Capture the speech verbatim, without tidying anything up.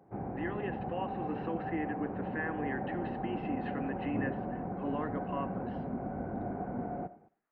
The earliest fossils associated with the family are two species from the genus Pelargopappus.